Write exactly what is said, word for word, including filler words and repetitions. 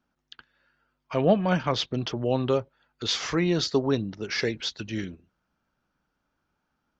I want my husband to wander as free as the wind that shapes the dune.